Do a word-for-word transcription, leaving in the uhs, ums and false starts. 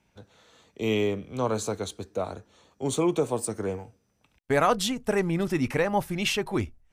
e non resta che aspettare. Un saluto e forza Cremo. Per oggi tre minuti di Cremo finisce qui.